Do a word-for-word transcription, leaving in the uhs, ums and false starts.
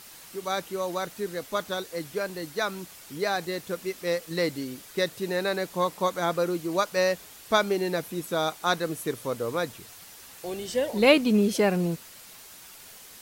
cuɓaki o wartirde potal e jonde jaam yaade to ɓiɓɓe leydi. kettine nane ko hokkoɓe habaruji woɓɓe pammini Nafisa Adam Sirfodo majju. Leydi Niger ni